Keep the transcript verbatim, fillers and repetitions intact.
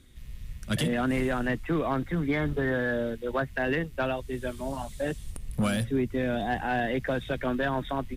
Okay. Et on, est, on, a tout, on tout vient de, de West Island, dans l'Ordre des Amants, en fait. Ouais. On a tout été à, à école secondaire ensemble, puis